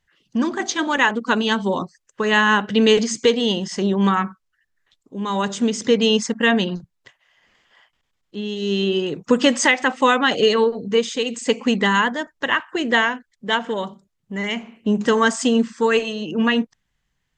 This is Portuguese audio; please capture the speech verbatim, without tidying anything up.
Nunca tinha morado com a minha avó. Foi a primeira experiência e uma, uma ótima experiência para mim. E porque, de certa forma, eu deixei de ser cuidada para cuidar da avó, né? Então, assim, foi uma